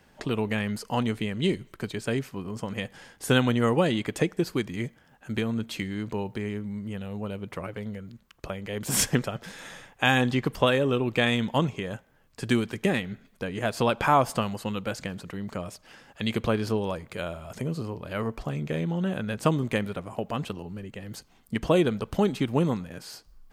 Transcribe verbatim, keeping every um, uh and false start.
little games on your V M U because your save was on here. So then when you're away, you could take this with you and be on the tube or be, you know, whatever, driving and playing games at the same time. And you could play a little game on here to do with the game that you had. So like Power Stone was one of the best games on Dreamcast. And you could play this little like, uh, I think it was a little aeroplane game on it. And then some of the games would have a whole bunch of little mini games. You play them. The point you'd win on this